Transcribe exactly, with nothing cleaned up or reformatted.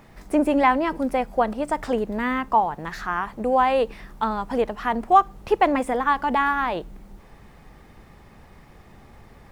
จริงๆแล้วเนี่ยคุณเจควรที่จะคลีนหน้าก่อนนะคะด้วยผลิตภัณฑ์พวกที่เป็นไมเซล่าก็ได้